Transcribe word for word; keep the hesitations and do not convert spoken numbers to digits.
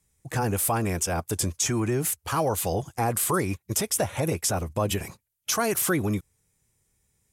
kind of finance app that's intuitive, powerful, ad-free, and takes the headaches out of budgeting. Try it free when you